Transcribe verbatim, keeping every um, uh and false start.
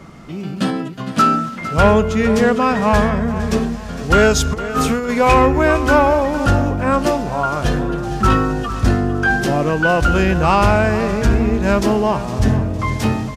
Don't you hear my heart whisper through your window and the line? What a lovely night, Emmeline.